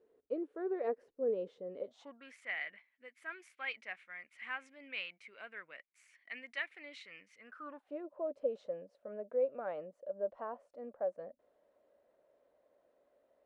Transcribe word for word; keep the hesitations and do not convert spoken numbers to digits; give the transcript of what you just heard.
In further explanation, it should be said that some slight deference has been made to other wits, and the definitions include a few quotations from the great minds of the past and present.